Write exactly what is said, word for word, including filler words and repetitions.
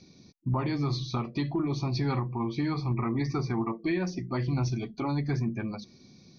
Varios de sus artículos han sido reproducidos en revistas europeas y páginas electrónicas internacionales.